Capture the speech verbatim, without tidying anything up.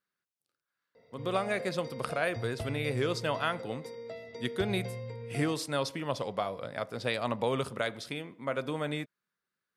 Wat belangrijk is om te begrijpen is wanneer je heel snel aankomt, je kunt niet heel snel spiermassa opbouwen. Ja, tenzij je anabolen gebruikt misschien, maar dat doen we niet.